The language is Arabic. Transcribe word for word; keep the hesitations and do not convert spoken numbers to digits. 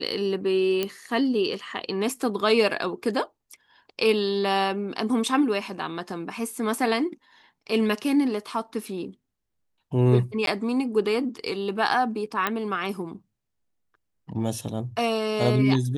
اللي بيخلي الح... الناس تتغير او كده. ال... هو مش عامل واحد عامة، بحس مثلا المكان اللي اتحط فيه امم. والبني ادمين الجداد اللي بقى بيتعامل معاهم. مثلا انا آه... بالنسبه